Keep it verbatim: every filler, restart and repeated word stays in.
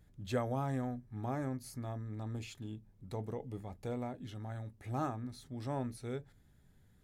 działają, mając nam na myśli dobro obywatela i że mają plan służący